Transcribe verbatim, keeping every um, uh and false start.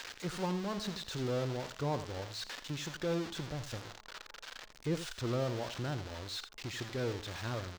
If one wanted to learn what God was, he should go to Bethel. If to learn what man was, he should go to Haran.